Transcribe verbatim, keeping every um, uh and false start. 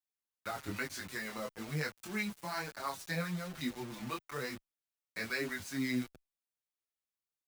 Doctor Mixon came up, and we had three fine, outstanding young people who looked great, and they received